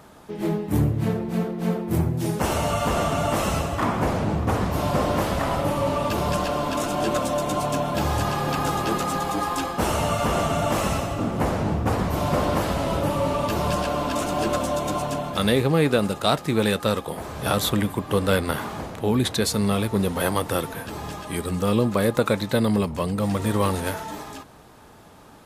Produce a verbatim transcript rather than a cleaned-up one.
அநேகமா இது அந்த கார்த்தி வேலையா தான் இருக்கும். யார் சொல்லி கூப்பிட்டு வந்தா என்ன? போலீஸ் ஸ்டேஷன்னாலே கொஞ்சம் பயமா தான் இருக்கு. இருந்தாலும் பயத்தை காட்டிட்டா நம்மளை பங்கம் பண்ணிடுவானுங்க.